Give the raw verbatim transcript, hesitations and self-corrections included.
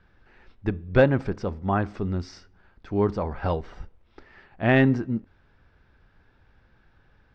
the benefits of mindfulness towards our health. And